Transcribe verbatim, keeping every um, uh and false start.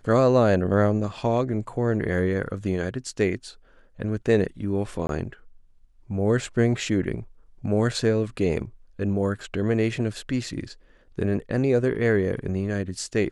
Draw a line around the hog and corn area of the United States, and within it you will find more spring shooting, more sale of game, and more extermination of species than in any other area in the United States.